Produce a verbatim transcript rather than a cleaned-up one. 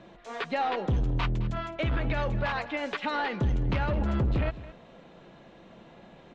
Yo, even go back in time. Yo,